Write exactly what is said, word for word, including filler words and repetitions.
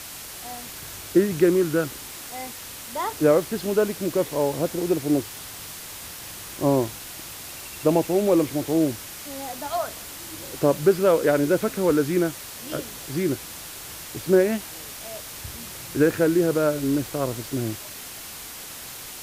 ايه الجميل ده؟ ده؟ لو عرفت اسمه ده ليك مكافأة اهو، هات العود اللي في النص. اه ده مطعوم ولا مش مطعوم؟ ده عود. طب بذرة يعني ده فاكهة ولا زينة؟ زينة. زينة. اسمها ايه؟ ده يخليها بقى الناس تعرف اسمها ايه.